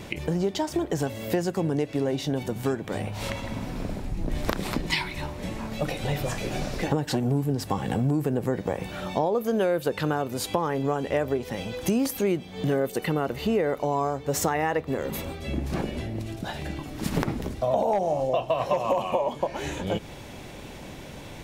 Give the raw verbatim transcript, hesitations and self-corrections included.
The adjustment is a physical manipulation of the vertebrae. There we go. Okay, lay flat. Okay. I'm actually moving the spine. I'm moving the vertebrae. All of the nerves that come out of the spine run everything. These three nerves that come out of here are the sciatic nerve. Let it go. Oh! oh.